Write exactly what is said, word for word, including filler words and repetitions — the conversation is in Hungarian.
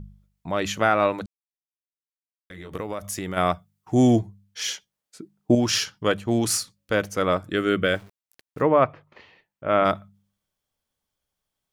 ma is vállalom, hogy a legjobb rovat címe a hús, hús vagy húsz perccel a jövőbe rovat.